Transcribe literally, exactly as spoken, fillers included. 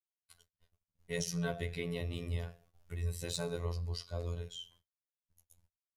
Es una pequeña niña, princesa de los buscadores.